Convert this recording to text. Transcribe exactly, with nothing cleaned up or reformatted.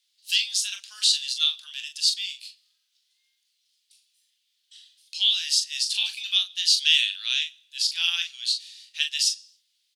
things that a person is not permitted to speak. Paul is, is talking about this man, right? This guy who has had this